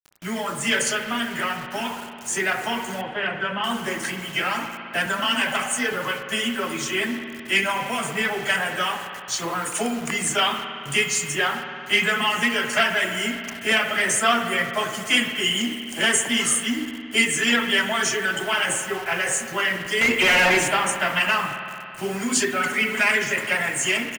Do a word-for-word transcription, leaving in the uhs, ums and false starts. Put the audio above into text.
Nous, on dit qu'il y a seulement une grande porte. C'est la porte où on fait la demande d'être immigrant, la demande à partir de votre pays d'origine, et non pas venir au Canada sur un faux visa d'étudiant et demander de travailler, et après ça, bien, pas quitter le pays, rester ici et dire, bien, moi, j'ai le droit à la, à la citoyenneté et à la résidence permanente. Pour nous, c'est un privilège d'être Canadien.